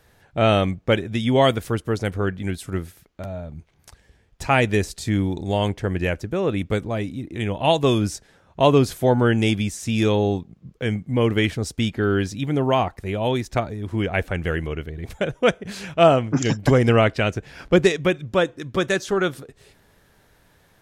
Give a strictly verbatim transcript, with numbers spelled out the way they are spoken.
Um, but the, you are the first person I've heard, you know, sort of um, tie this to long-term adaptability. But like, you, you know, all those all those former Navy SEAL and motivational speakers, even The Rock, they always talk, who I find very motivating, by the way, um, you know, Dwayne The Rock Johnson. But they, but but but that's sort of.